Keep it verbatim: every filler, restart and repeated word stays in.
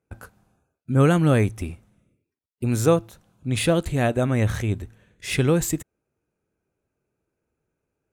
מעולם לא הייתי. עם זאת, נשארתי האדם היחיד שלא עשיתי